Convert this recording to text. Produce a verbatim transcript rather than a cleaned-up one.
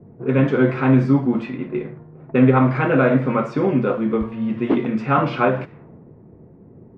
eventuell keine so gute Idee. Denn wir haben keinerlei Informationen darüber, wie die internen Schaltkreise